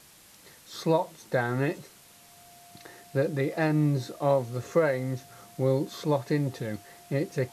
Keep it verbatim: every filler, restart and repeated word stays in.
slots down it that the ends of the frames will slot into. It's a